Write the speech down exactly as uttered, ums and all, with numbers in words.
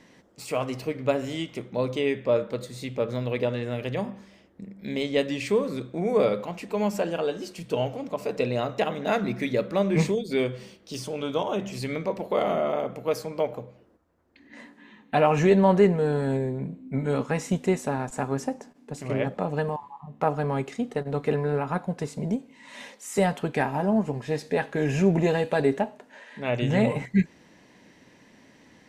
Sur des trucs basiques, bon, ok, pas, pas de souci, pas besoin de regarder les ingrédients. Mais il y a des choses où, euh, quand tu commences à lire la liste, tu te rends compte qu'en fait, elle est interminable et qu'il y a plein de choses euh, qui sont dedans et tu sais même pas pourquoi, pourquoi elles sont dedans, quoi. Alors, je lui ai demandé de me, me réciter sa, sa recette, parce qu'elle l'a Ouais. pas vraiment, pas vraiment écrite, elle- donc elle me l'a raconté ce midi. C'est un truc à rallonge, donc j'espère que j'oublierai pas d'étapes. Allez, Mais dis-moi.